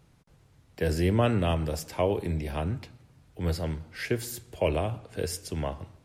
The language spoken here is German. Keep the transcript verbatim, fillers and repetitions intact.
Der Seemann nahm das Tau in die Hand, um es am Schiffspoller festzumachen.